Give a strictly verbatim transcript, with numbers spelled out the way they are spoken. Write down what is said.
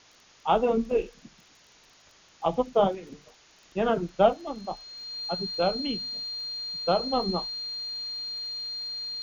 அது வந்து அசத்தாவே இருக்கும். ஏன்னா அது தர்மம் தான், அது தர்மி இல்லை, தர்மம் தான்.